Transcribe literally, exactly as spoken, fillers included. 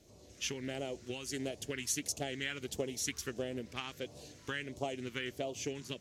Sean Manor was in that twenty-six, came out of the twenty-six for Brandon Parfitt. Brandon played in the V F L. Sean's not